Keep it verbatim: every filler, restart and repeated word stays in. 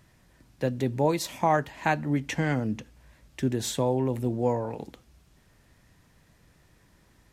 that the boy's heart had returned to the soul of the world.